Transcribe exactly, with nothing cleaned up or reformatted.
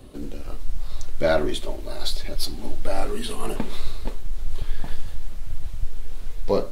And uh, batteries don't last. Had some low batteries on it. But